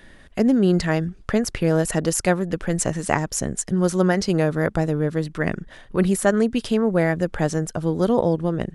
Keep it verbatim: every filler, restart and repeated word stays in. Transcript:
In the meantime, Prince Peerless had discovered the princess's absence and was lamenting over it by the river's brim when he suddenly became aware of the presence of a little old woman